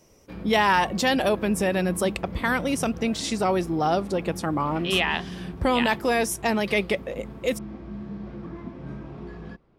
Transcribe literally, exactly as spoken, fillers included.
Yeah, Jen opens it and it's like apparently something she's always loved, like it's her mom's yeah. pearl yeah. necklace, and like I get it's